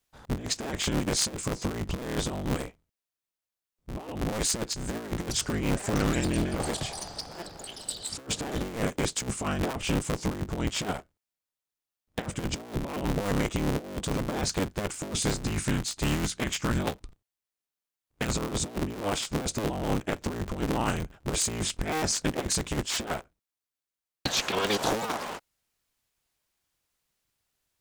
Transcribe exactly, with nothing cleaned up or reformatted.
Next action is set for three players only. Ballboy sets very good screen for Nemanja. First idea is to find option for three-point shot. After Joel Ballboy making roll to the basket, that forces defense to use extra help. As a result, Miloš left alone at three-point line, receives pass and executes shot.